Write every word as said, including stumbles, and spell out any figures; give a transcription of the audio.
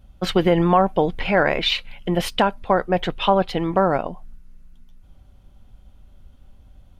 falls within Marple parish in the Stockport Metropolitan Borough.